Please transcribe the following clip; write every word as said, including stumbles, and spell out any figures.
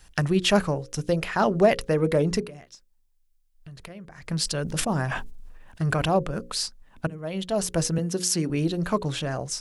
and we chuckled to think how wet they were going to get, and came back and stirred the fire, and got our books, and arranged our specimens of seaweed and cockle shells.